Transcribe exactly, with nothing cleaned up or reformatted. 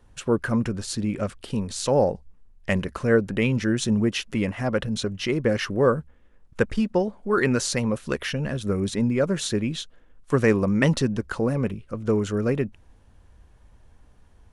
were come to the city of King Saul, and declared the dangers in which the inhabitants of Jabesh were, the people were in the same affliction as those in the other cities, for they lamented the calamity of those related.